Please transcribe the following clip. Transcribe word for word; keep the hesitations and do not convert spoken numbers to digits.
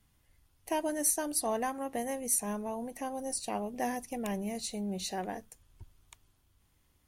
توانستم سؤالم را بنویسم و او میتوانست جواب دهد که معنیاش این میشود